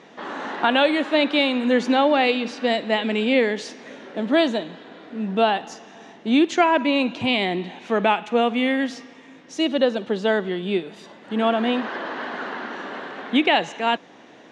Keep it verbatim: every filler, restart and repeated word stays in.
I know you're thinking there's no way you spent that many years in prison, but you try being canned for about twelve years, see if it doesn't preserve your youth. You know what I mean? You guys got